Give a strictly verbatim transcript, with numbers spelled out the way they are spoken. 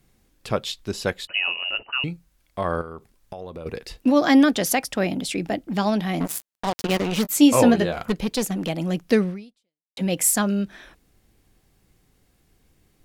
touched the sex toy are all about it. Well, and not just sex toy industry, but Valentine's altogether. You should see some oh, of the, yeah. the pitches I'm getting, like the reach to make some